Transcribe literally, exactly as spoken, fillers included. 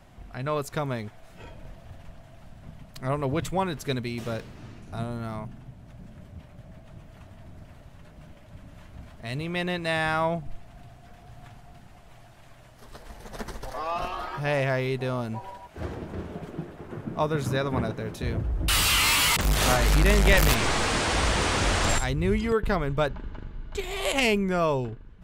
I know it's coming. I don't know which one it's gonna be, but I don't know. Any minute now. Hey, how you doing? Oh, there's the other one out there too. Alright, you didn't get me. I knew you were coming, but dang though.